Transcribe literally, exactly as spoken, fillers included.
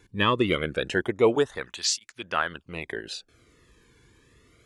Now the young inventor could go with him to seek the diamond makers.